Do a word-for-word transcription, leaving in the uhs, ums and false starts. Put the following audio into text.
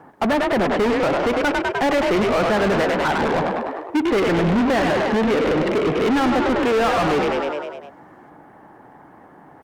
Og hvad skal der til for at sikre, at F N også er relevant fremover? Vi taler med nuværende og tidligere danske F N-ambassadører om et